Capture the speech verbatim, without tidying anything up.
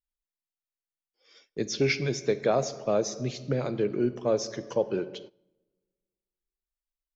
Inzwischen ist der Gaspreis nicht mehr an den Ölpreis gekoppelt.